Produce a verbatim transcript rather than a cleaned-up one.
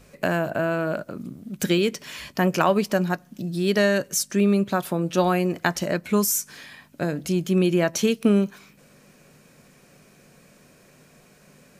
Äh, äh, dreht, dann glaube ich, dann hat jede Streaming-Plattform, Joyn, R T L Plus, äh, die, die Mediatheken,